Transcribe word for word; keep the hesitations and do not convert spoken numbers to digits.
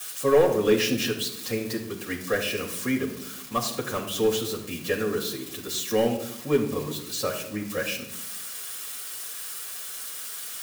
For all relationships tainted with repression of freedom must become sources of degeneracy to the strong who impose such repression.